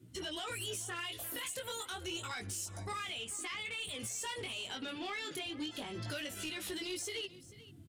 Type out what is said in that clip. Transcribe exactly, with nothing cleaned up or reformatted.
to the Lower East Side Festival of the Arts, Friday, Saturday, and Sunday of Memorial Day weekend. Go to theater for the new city